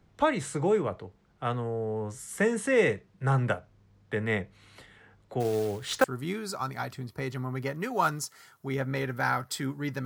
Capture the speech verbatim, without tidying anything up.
パリすごいわと、あのー、先生なんだってね、こうした。Reviews on the iTunes page, and when we get new ones, we have made a vow to read them